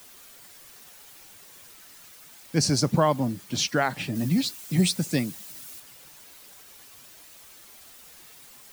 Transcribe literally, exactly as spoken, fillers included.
This is a problem, distraction. And here's, here's the thing.